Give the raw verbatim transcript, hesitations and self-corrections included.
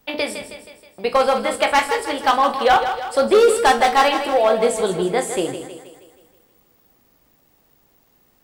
is because of this capacitance will come out here. So these the current through all this will be the same.